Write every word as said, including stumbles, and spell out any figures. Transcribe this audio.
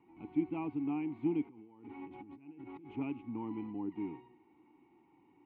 A two thousand nine Zunick Award is presented to Judge Norman Mordew.